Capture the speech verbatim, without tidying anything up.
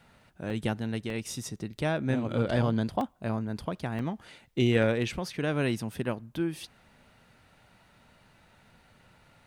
Euh, les Gardiens de la Galaxie, c'était le cas. Même Iron Man, euh, Iron Man trois. Iron Man trois, carrément. Et, euh, et je pense que là, voilà, ils ont fait leurs deux films.